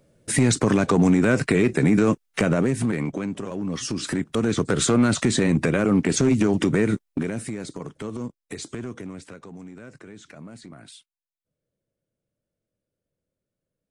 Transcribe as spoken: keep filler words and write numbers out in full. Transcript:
Gracias por la comunidad que he tenido, cada vez me encuentro a unos suscriptores o personas que se enteraron que soy youtuber, gracias por todo, espero que nuestra comunidad crezca más y más.